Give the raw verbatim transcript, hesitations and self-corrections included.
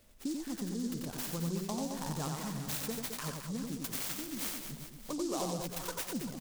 He had eluded us when we all had our hands stretched out ready to seize him, when we were almost touching him.